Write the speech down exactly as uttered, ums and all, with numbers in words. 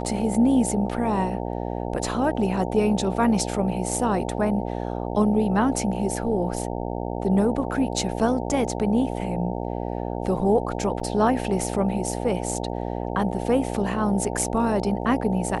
to his knees in prayer, but hardly had the angel vanished from his sight when, on remounting his horse, the noble creature fell dead beneath him. The hawk dropped lifeless from his fist, and the faithful hounds expired in agonies at